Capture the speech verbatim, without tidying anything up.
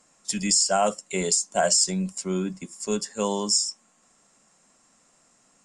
To the southeast, passing through the foothills.